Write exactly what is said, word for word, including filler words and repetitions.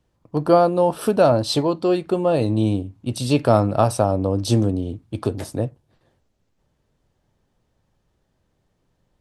僕はあの、普段仕事行く前にいちじかん朝あのジムに行くんですね。